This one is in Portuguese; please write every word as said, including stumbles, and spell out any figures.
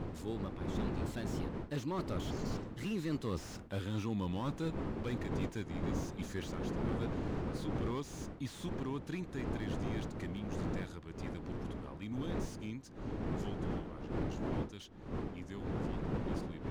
Foi uma paixão de infância. As motos. Reinventou-se. Arranjou uma moto, bem catita, diga-se, e fez-se à estrada. Superou-se e superou trinta e três dias de caminhos de terra batida por Portugal. E no ano seguinte, voltou às grandes voltas e deu uma volta a Gasolina.